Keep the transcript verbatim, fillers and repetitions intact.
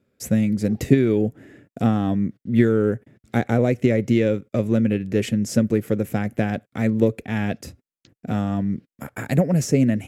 things, and two, um, you're I, I like the idea of, of limited editions simply for the fact that I look at um, I don't want to say an